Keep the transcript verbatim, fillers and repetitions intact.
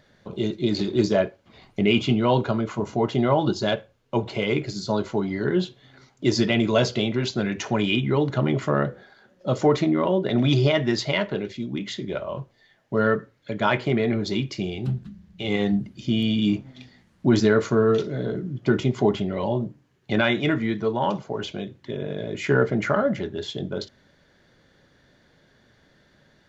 Is is that an eighteen-year-old coming for a fourteen-year-old? Is that okay because it's only four years? Is it any less dangerous than a twenty-eight-year-old coming for a fourteen-year-old? And we had this happen a few weeks ago where a guy came in who was eighteen and he was there for a thirteen, fourteen-year-old. And I interviewed the law enforcement uh, sheriff in charge of this investigation.